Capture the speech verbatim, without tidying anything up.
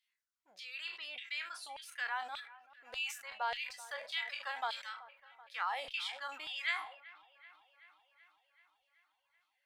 जेह्ड़ी पीठ में महसूस करा ना मैं इसदे बारे च सच्चे फिक्रमंद आं। क्या एह् किश गंभीर ऐ?